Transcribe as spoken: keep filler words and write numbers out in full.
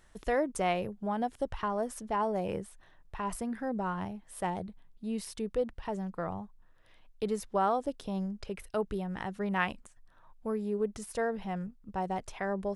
The third day, one of the palace valets, passing her by, said, "You stupid peasant girl, it is well the king takes opium every night, or you would disturb him by that terrible